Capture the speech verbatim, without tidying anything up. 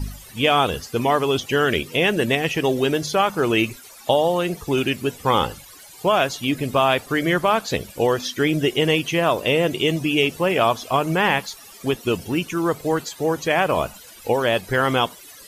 Giannis, The Marvelous Journey, and the National Women's Soccer League, all included with Prime. Plus, you can buy Premier Boxing or stream the N H L and N B A playoffs on Max with the Bleacher Report Sports add-on, or add Paramount